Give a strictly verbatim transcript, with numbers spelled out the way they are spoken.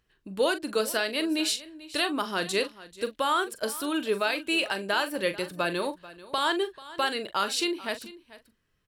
بودھ گۄسانین نِش ترٛےٚ مہاجر تہٕ پانٛژھ اصوٗل رِوایتی اندازٕ رٔٹِتھ بنٛیوٚو پانہٕ پنٕنۍ آشِنۍ ہٮ۪تھ۔